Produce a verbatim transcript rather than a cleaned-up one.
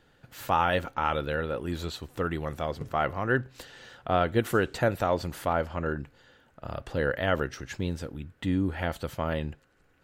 five out of there. That leaves us with thirty-one thousand five hundred. Uh, good for a ten thousand five hundred uh, player average, which means that we do have to find